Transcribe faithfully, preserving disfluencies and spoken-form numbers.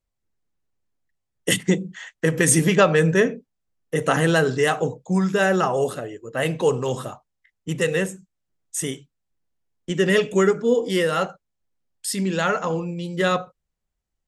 Específicamente, estás en la aldea oculta de la hoja, viejo. Estás en Conoja. Y tenés, sí, y tenés el cuerpo y edad similar a un ninja